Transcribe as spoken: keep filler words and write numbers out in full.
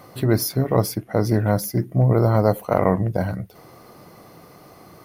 که بسیار آسیب پذیر هستید مورد هدف قرار میدهند.